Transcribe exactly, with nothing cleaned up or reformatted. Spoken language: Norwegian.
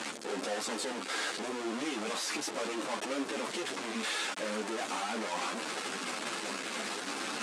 omtales han som den lynraske sparringpartneren til Rocky. Det er da